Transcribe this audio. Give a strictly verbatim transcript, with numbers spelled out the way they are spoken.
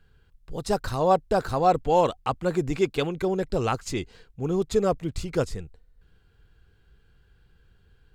পচা খাবারটা খাওয়ার পর আপনাকে দেখে কেমন কেমন একটা লাগছে। মনে হচ্ছে না আপনি ঠিক আছেন।